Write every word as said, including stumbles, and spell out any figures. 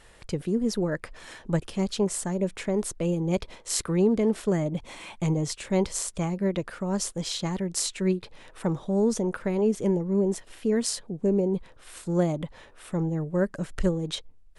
to view his work, but catching sight of Trent's bayonet, screamed and fled, and as Trent staggered across the shattered street, from holes and crannies in the ruins, fierce women fled from their work of pillage,